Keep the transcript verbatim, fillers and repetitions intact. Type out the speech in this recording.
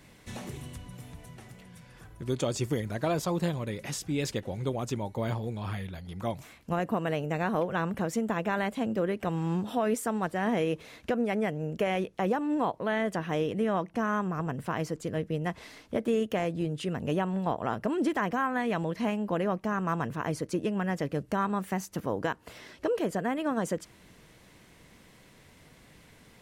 亦都再次歡迎大家咧收聽我哋 S B S 嘅廣東話節目。各位好，我係梁炎光，我係鄺美玲，大家好。嗱，咁頭先大家咧聽到啲咁開心或者係咁引人嘅誒音樂咧，就係呢個加碼文化藝術節裏邊呢一啲嘅原住民嘅音樂啦。咁唔知大家咧有冇聽過呢個加碼文化藝術節？英文咧就叫 Gamma Festival 噶。咁其實咧呢個藝術